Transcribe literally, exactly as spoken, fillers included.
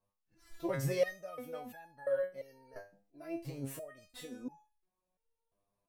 Towards the end of November in nineteen forty-two,